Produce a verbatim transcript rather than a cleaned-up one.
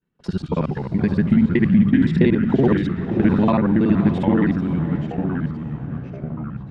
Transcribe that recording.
If you, if you do stay the course, there's a lot of really good stories.